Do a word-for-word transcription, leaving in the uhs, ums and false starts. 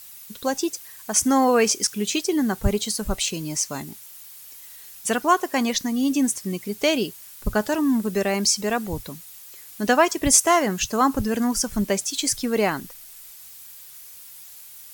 платить, основываясь исключительно на паре часов общения с вами. Зарплата, конечно, не единственный критерий, по которому мы выбираем себе работу. Но давайте представим, что вам подвернулся фантастический вариант.